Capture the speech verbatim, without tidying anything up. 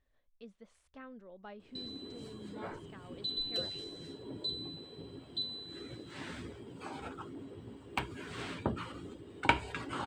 is the scoundrel by whose doing Moscow is perishing.